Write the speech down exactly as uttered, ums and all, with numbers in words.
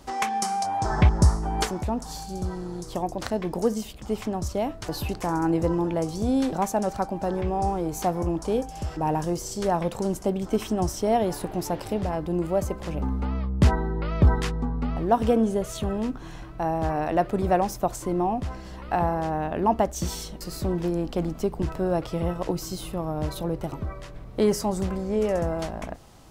C'est une cliente qui, qui rencontrait de grosses difficultés financières suite à un événement de la vie. Grâce à notre accompagnement et sa volonté, bah, elle a réussi à retrouver une stabilité financière et se consacrer bah, de nouveau à ses projets. L'organisation, euh, la polyvalence forcément, euh, l'empathie, ce sont des qualités qu'on peut acquérir aussi sur, euh, sur le terrain. Et sans oublier euh,